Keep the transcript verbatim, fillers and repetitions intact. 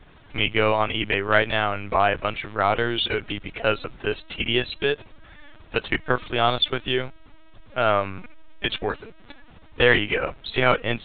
me go on eBay right now and buy a bunch of routers, it would be because of this tedious bit. But to be perfectly honest with you, um, it's worth it. There you go. See how it